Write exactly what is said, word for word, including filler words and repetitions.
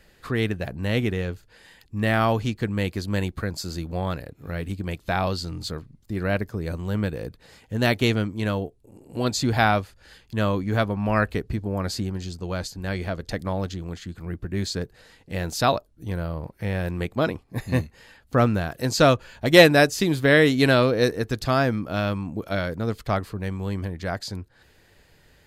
created that negative, now he could make as many prints as he wanted, right? He could make thousands or theoretically unlimited. And that gave him, you know, once you have, you know, you have a market, people want to see images of the West, and now you have a technology in which you can reproduce it and sell it, you know, and make money mm. from that. And so, again, that seems very, you know, at, at the time, um, uh, another photographer named William Henry Jackson